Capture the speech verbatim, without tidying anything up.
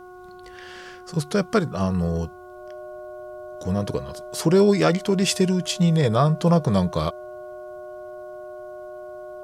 そうするとやっぱりあのこうなんとかなそれをやり取りしてるうちにねなんとなくなんか